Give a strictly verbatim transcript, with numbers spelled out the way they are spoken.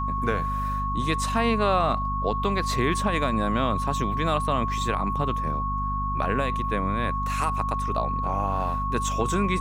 네. 이게 차이가 어떤 게 제일 차이가 있냐면 사실 우리나라 사람은 귀지를 안 파도 돼요. 말라있기 때문에 다 바깥으로 나옵니다. 아. 근데 젖은 귀